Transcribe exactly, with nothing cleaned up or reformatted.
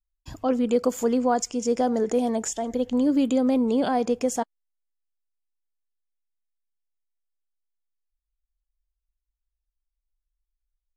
और वीडियो को fully watch कीजिएगा। मिलते हैं नेक्स्ट टाइम फिर एक न्यू वीडियो में न्यू आइडिया के साथ।